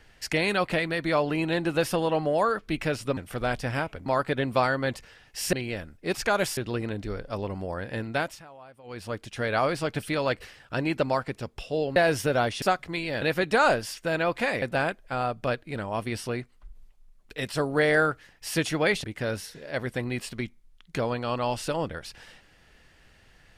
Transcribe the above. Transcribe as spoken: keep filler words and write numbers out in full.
Skane, okay, maybe I'll lean into this a little more because the for that to happen. Market environment sent me in. It's got to lean into it a little more. And that's how I've always liked to trade. I always like to feel like I need the market to pull me, says that I should suck me in. And if it does, then okay, that. Uh, but, you know, obviously it's a rare situation because everything needs to be going on all cylinders.